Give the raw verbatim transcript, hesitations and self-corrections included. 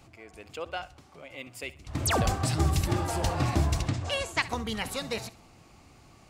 que es del Chota en Save Me. Esa combinación de